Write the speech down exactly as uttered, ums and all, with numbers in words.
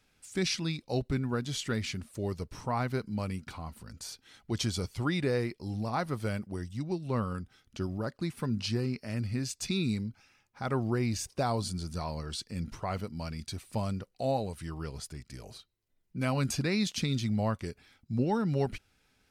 officially open registration for the Private Money Conference, which is a three-day live event where you will learn directly from Jay and his team how to raise thousands of dollars in private money to fund all of your real estate deals. Now, in today's changing market, more and more people